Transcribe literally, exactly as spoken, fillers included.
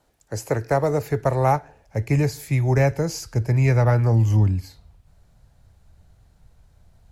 Es tractava de fer parlar aquelles figuretes que tenia davant els ulls.